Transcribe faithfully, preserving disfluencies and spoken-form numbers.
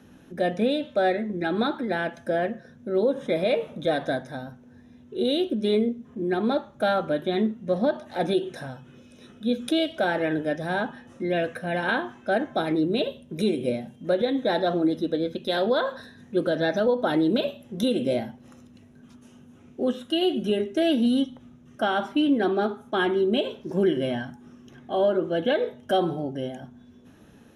गधे पर नमक लादकर रोज शहर जाता था। एक दिन नमक का वजन बहुत अधिक था, जिसके कारण गधा लड़खड़ा कर पानी में गिर गया। वजन ज़्यादा होने की वजह से क्या हुआ, जो गधा था वो पानी में गिर गया। उसके गिरते ही काफ़ी नमक पानी में घुल गया और वजन कम हो गया।